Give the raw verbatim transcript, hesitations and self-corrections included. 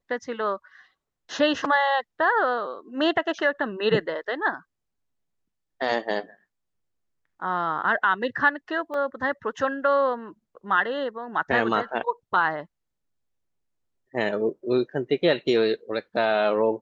একটা ছিল, সেই সময় একটা আহ, মেয়েটাকে সে একটা মেরে দেয়, তাই না? হ্যাঁ হ্যাঁ হ্যাঁ। আহ আর আমির খানকেও বোধ- বোধহয় প্রচন্ড উম, মারে এবং মাথায় হ্যাঁ বোধহয় মাথা, চোট পায়। হ্যাঁ ও- ওইখান থেকে আর কি ওই- ওর একটা রোগ